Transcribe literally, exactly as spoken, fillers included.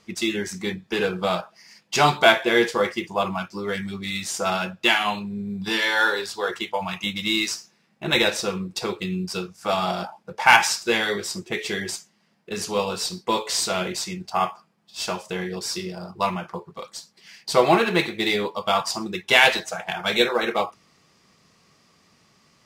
You can see there's a good bit of uh, junk back there. It's where I keep a lot of my Blu-ray movies. Uh, down there is where I keep all my D V Ds. And I got some tokens of uh, the past there with some pictures, as well as some books. Uh, you see in the top shelf there, you'll see uh, a lot of my poker books. So I wanted to make a video about some of the gadgets I have. I get it right about